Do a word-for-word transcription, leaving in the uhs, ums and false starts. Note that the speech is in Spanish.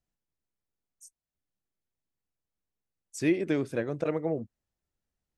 Sí, ¿te gustaría contarme cómo?